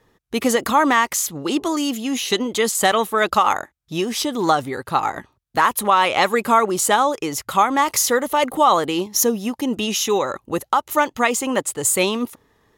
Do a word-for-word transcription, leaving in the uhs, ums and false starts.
Because at CarMax, we believe you shouldn't just settle for a car. You should love your car. That's why every car we sell is CarMax certified quality, so you can be sure with upfront pricing that's the same.